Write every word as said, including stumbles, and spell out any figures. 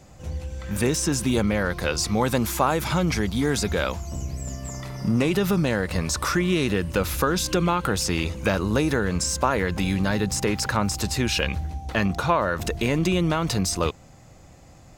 This is the Americas more than five hundred years ago. Native Americans created the first democracy that later inspired the United States Constitution and carved Andean mountain slopes